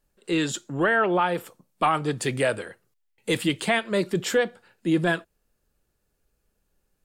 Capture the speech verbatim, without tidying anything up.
is Rare Life Bonded Together. If you can't make the trip, the event